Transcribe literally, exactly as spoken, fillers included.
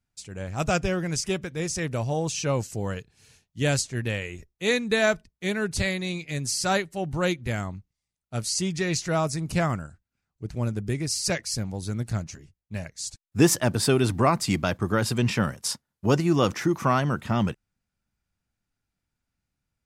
yesterday. I thought they were going to skip it. They saved a whole show for it yesterday. In-depth, entertaining, insightful breakdown of C J Stroud's encounter with one of the biggest sex symbols in the country. Next. This episode is brought to you by Progressive Insurance. Whether you love true crime or comedy.